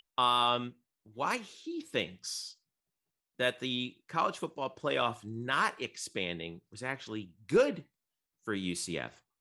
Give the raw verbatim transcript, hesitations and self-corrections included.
um, why he thinks that the college football playoff not expanding was actually good for U C F.